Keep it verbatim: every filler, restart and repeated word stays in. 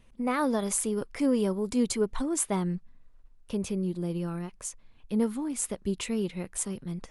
Now let us see what Kuya will do to oppose them," continued Lady Aurex, in a voice that betrayed her excitement.